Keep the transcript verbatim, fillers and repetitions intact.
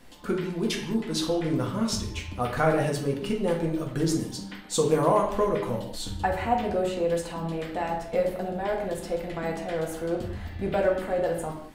Could be which group is holding the hostage. Al-Qaeda has made kidnapping a business, so there are protocols. I've had negotiators tell me that if an American is taken by a terrorist group, you better pray that it's a